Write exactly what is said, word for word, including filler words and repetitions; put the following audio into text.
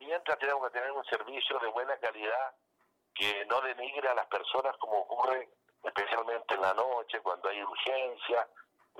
Mientras tenemos que tener un servicio de buena calidad que no denigre a las personas como ocurre especialmente en la noche, cuando hay urgencia,